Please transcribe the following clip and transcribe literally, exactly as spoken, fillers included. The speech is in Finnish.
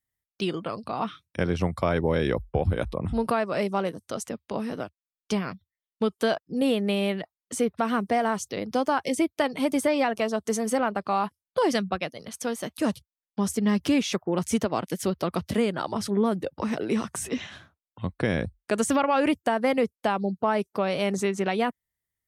dildonkaan. Eli sun kaivo ei ole pohjaton. Mun kaivo ei valitettavasti ole pohjaton. Damn. Mutta niin, niin sitten vähän pelästyin. Tota, ja sitten heti sen jälkeen se otti sen selän takaa toisen paketin. Ja sitten se oli se, että joo, että mä ostin nämä geisha-kuulat sitä varten, että sä voit alkaa treenaamaan sun lantiopohjan lihaksia. Okei. Okay. Kato, se varmaan yrittää venyttää mun paikkoja ensin, sillä jät